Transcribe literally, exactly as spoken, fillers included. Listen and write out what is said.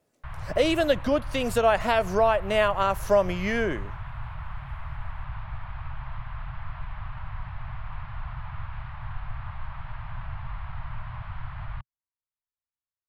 Even the good things that I have right now are from you.